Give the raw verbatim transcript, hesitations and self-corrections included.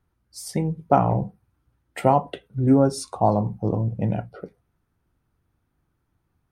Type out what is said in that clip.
Sing Pao dropped Luer's column alone in April.